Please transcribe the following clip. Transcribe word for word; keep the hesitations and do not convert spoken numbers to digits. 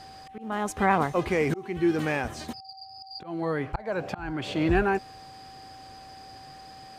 Three miles per hour. Okay, who can do the maths? Don't worry, I got a time machine and I...